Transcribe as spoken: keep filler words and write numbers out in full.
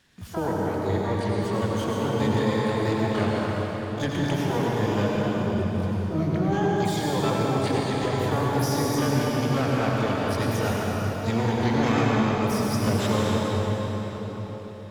Forme che possono sorprendere all'epoca è tutto fuori del un duo di sola voce che confronta senza nessuna rabbia, senza il loro primo anno bassista solo.